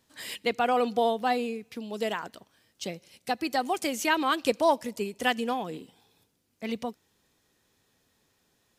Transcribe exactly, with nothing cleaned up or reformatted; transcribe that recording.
le parole un po' vai più moderato. Cioè, capite, a volte siamo anche ipocriti tra di noi. E